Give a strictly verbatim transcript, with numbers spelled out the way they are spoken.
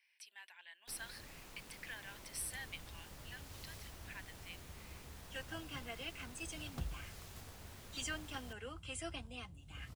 الاعتماد على نسخ التكرارات السابقة لخطوط المحادثة. 교통경로를 감지 중입니다. 기존 경로로 계속 안내합니다.